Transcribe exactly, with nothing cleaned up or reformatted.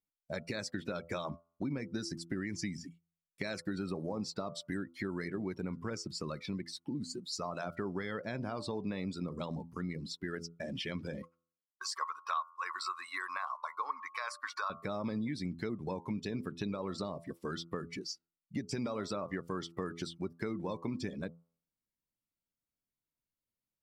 At Caskers dot com, we make this experience easy. Caskers is a one-stop spirit curator with an impressive selection of exclusive, sought-after, rare, and household names in the realm of premium spirits and champagne. Discover the top flavors of the year now by going to Caskers dot com and using code welcome ten for ten dollars off your first purchase. Get ten dollars off your first purchase with code welcome ten at